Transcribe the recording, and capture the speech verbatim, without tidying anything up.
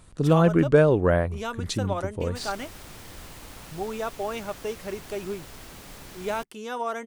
The library bell rang, continued the voice. मूं या पोएं हफ़्ते ई ख़रीद कई हुई। इहा कीअं वारंटी